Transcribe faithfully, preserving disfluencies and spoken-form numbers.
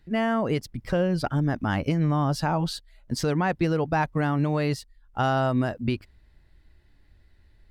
Now it's because I'm at my in-laws' house, and so there might be a little background noise um, because